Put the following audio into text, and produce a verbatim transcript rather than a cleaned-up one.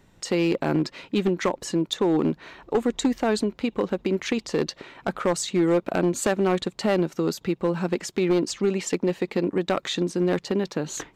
and even drops in tone. Over two thousand people have been treated across Europe, and seven out of ten of those people have experienced really significant reductions in their tinnitus.